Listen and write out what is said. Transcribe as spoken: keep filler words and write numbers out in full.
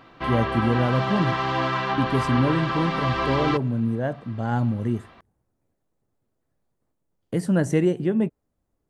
que adquirió la vacuna y que si no lo encuentran toda la humanidad va a morir. Es una serie, yo me